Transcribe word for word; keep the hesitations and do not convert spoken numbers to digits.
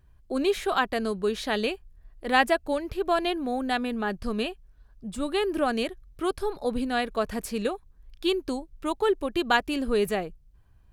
ঊনিশশো আটানব্বই সালে, রাজা কণ্ঠীবনের মৌনামের মাধ্যমে যুগেন্দ্রনের প্রথম অভিনয়ের কথা ছিল, কিন্তু প্রকল্পটি বাতিল হয়ে যায়।